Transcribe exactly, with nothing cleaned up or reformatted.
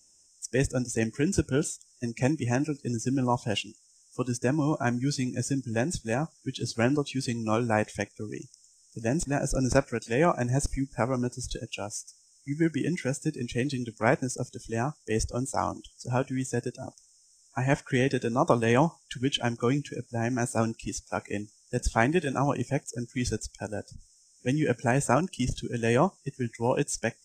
It's based on the same principles and can be handled in a similar fashion. For this demo, I'm using a simple lens flare, which is rendered using Null Light Factory. The lens flare is on a separate layer and has few parameters to adjust. We will be interested in changing the brightness of the flare based on sound. So how do we set it up? I have created another layer to which I'm going to apply my Sound Keys plugin. Let's find it in our Effects and Presets palette. When you apply Sound Keys to a layer, it will draw its spectrum.